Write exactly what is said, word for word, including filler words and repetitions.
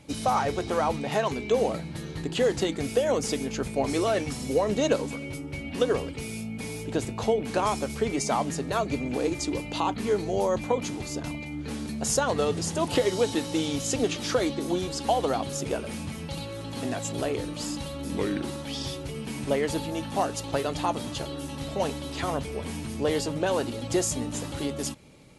Five with their album The Head on the Door, The Cure had taken their own signature formula and warmed it over, literally, because the cold goth of previous albums had now given way to a poppier, more approachable sound. A sound, though, that still carried with it the signature trait that weaves all their albums together, and that's layers. Layers. Layers of unique parts played on top of each other, point and counterpoint, layers of melody and dissonance that create this